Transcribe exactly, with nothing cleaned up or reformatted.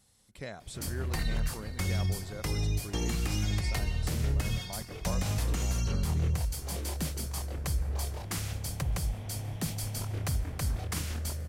Cap severely hampering the Cowboys' efforts in free agency and signing Ceedee Lamb and Micah Parsons to long-term deals.